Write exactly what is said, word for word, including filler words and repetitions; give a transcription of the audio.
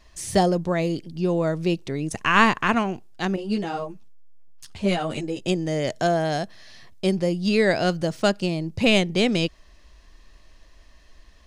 celebrate your victories. I, I don't, I mean, you know, hell, in the, in the, uh, in the year of the fucking pandemic,